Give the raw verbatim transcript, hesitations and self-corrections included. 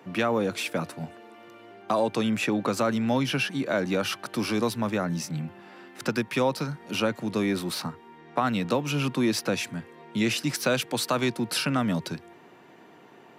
białe jak światło. A oto im się ukazali Mojżesz i Eliasz, którzy rozmawiali z nim. Wtedy Piotr rzekł do Jezusa: Panie, dobrze, że tu jesteśmy. Jeśli chcesz, postawię tu trzy namioty.